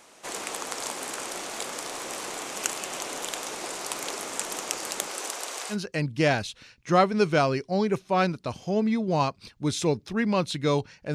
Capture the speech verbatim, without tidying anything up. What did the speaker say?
And gas, driving the valley only to find that the home you want was sold three months ago and